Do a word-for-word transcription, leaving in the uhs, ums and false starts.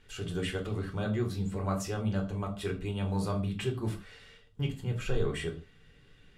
Trzeć do światowych mediów z informacjami na temat cierpienia Mozambijczyków nikt nie przejął się.